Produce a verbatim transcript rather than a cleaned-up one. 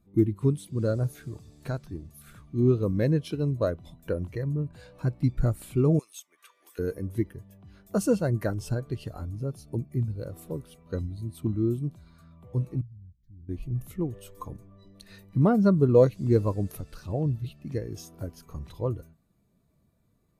über die Kunst moderner Führung. Katrin, frühere Managerin bei Procter and Gamble, hat die Perfluence-Methode entwickelt. Das ist ein ganzheitlicher Ansatz, um innere Erfolgsbremsen zu lösen und in den natürlichen Flow zu kommen. Gemeinsam beleuchten wir, warum Vertrauen wichtiger ist als Kontrolle.